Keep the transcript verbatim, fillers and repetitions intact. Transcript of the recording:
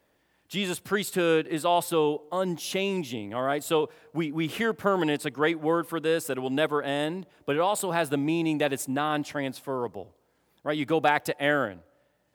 Jesus' priesthood is also unchanging, all right? So we, we hear permanent. It's a great word for this, that it will never end, but it also has the meaning that it's non-transferable, right? You go back to Aaron.